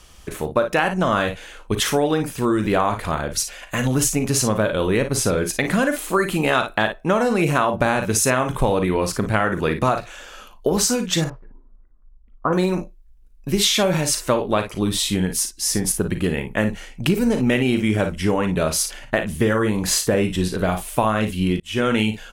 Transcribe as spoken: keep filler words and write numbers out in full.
But Dad and I were trawling through the archives and listening to some of our early episodes and kind of freaking out at not only how bad the sound quality was comparatively, but also just, I mean, this show has felt like Loose Units since the beginning. And given that many of you have joined us at varying stages of our five-year journey,